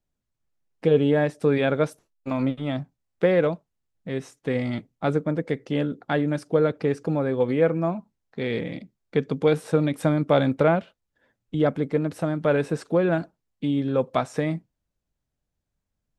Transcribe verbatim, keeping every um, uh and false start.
Quería estudiar gastronomía, pero este, haz de cuenta que aquí el- hay una escuela que es como de gobierno, que, que tú puedes hacer un examen para entrar y apliqué un examen para esa escuela y lo pasé.